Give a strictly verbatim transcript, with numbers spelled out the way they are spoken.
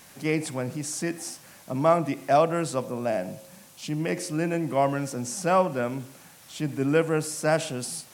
gates when he sits among the elders of the land. She makes linen garments and sells them. She delivers sashes